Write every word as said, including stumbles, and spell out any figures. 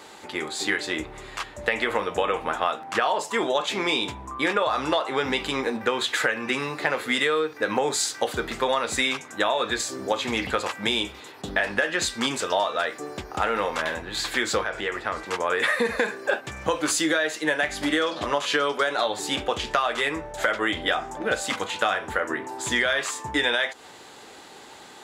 Thank you, seriously. Thank you from the bottom of my heart. Y'all still watching me, even though I'm not even making those trending kind of videos that most of the people want to see. Y'all are just watching me because of me, and that just means a lot. Like, I don't know, man, I just feel so happy every time I think about it. Hope to see you guys in the next video. I'm not sure when I'll see Pochita again. February, yeah, I'm gonna see Pochita in February. See you guys in the next